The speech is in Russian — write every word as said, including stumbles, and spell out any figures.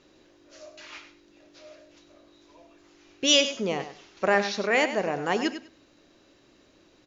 Песня про Шредера на ютубе.